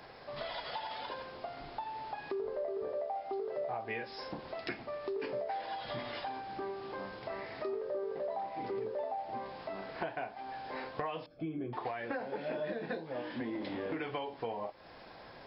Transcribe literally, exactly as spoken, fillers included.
Obvious. We're all scheming quietly. Uh, me, uh, Who to vote for?